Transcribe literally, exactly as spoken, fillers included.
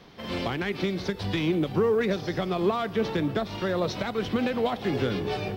By nineteen sixteen, the brewery has become the largest industrial establishment in Washington.